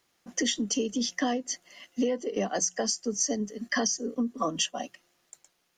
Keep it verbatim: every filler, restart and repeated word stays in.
praktischen Tätigkeit lehrte er als Gastdozent in Kassel und Braunschweig.